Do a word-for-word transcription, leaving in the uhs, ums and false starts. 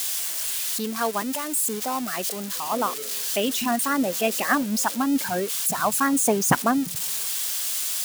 然後搵間士多買罐可樂，俾唱返嚟嘅假五十蚊佢，找返四十蚊。